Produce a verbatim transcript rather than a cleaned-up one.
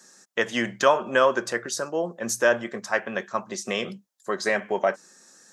If you don't know the ticker symbol, instead you can type in the company's name. For example, if I